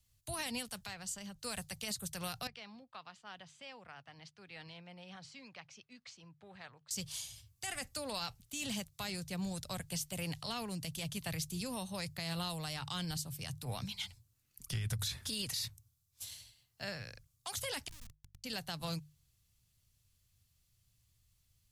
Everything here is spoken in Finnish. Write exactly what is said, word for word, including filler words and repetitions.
Puheen iltapäivässä ihan tuoretta keskustelua. Oikein mukava saada seuraa tänne studioon, niin meni ihan synkäksi yksin puheluksi. Tervetuloa Tilhet, Pajut ja muut -orkesterin lauluntekijä, kitaristi Juho Hoikka ja laulaja Anna-Sofia Tuominen. Kiitoksia. Kiitos. Öö, onko teillä sillä tavoin